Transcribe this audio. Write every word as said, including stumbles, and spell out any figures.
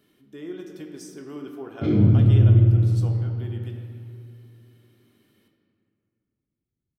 Det är ju lite typiskt Rutherford här att agera mitt under säsongen. Blir det ju